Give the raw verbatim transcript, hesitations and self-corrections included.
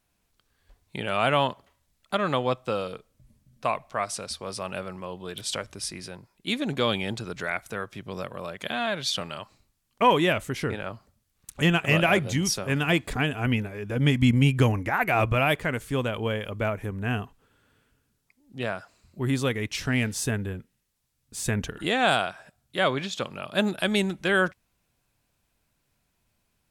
You know, I don't, I don't know what the thought process was on Evan Mobley to start the season. Even going into the draft, there were people that were like, ah, I just don't know. Oh yeah, for sure. You know, and and I Evan, do, so. and I kind of, I mean, that may be me going gaga, but I kind of feel that way about him now. Yeah, where he's like a transcendent center. Yeah, yeah, we just don't know. And I mean, there are